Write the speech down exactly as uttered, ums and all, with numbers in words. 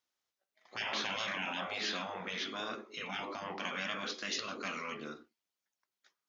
Quan el celebra la missa, el bisbe, igual que el prevere, vesteix la casulla.